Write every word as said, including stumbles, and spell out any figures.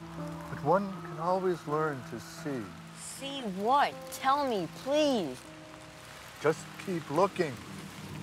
But one can always learn to see. See what? Tell me, please. Just keep looking.